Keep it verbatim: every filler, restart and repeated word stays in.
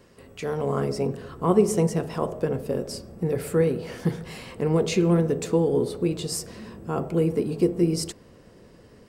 Journalizing, all these things have health benefits, and they're free. And once you learn the tools, we just uh, believe that you get these